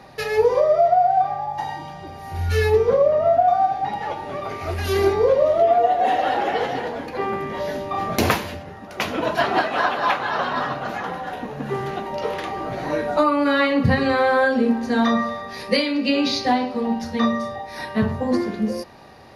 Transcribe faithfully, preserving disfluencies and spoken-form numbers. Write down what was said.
Ein Penner liegt auf dem Gehsteig und trinkt, er prostet uns.